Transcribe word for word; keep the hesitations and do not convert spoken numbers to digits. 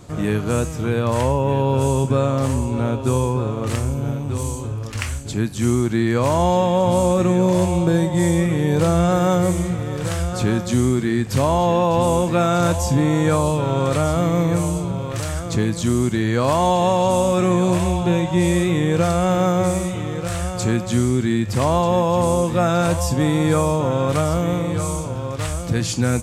یه قطره آبم ندارم، چجوری آروم بگیرم، چجوری طاقت بیارم، چجوری آروم بگیرم، چجوری طاقت بیارم. تشنه